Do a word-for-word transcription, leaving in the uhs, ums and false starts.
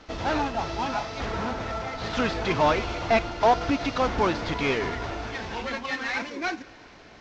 সৃষ্টি হয় এক অপ্ৰীতিকৰ পৰিস্থিতিৰ।